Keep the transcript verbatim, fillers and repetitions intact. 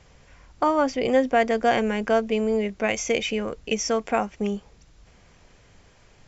all was witnessed by the girl and my girl beaming with pride said she is so proud of me